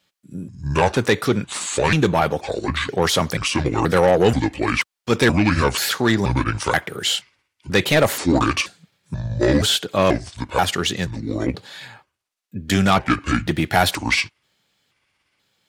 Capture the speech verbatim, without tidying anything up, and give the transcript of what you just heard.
Not that they couldn't find a Bible college or something similar. They're all over the place. But they really have three limiting factors. They can't afford it. Most of the pastors in the world do not get paid to be pastors.